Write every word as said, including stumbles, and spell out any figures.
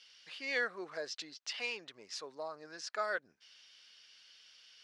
Hear who has detained me so long in this garden.